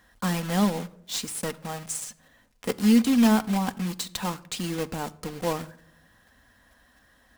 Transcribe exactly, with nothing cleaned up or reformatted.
"I know," she said once, "that you do not want me to talk to you about the war."